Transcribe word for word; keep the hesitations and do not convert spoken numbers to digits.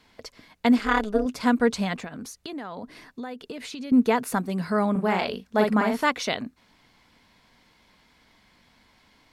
and had little temper tantrums, you know, like if she didn't get something her own way, like my affection.